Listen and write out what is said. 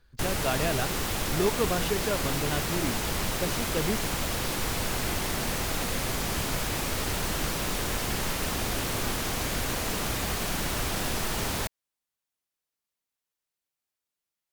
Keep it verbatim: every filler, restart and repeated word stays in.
त्या गाड्याला लोकभाषेच्या वंदनाखेरीज तशी कधीच